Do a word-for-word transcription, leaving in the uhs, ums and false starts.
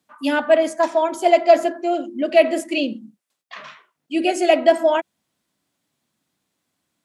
यहाँ पर इसका फॉन्ट सेलेक्ट कर सकते हो. Look at the screen. You can select the font.